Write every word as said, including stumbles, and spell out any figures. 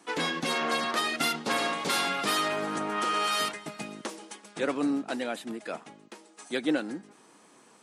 여러분 안녕하십니까? 여기는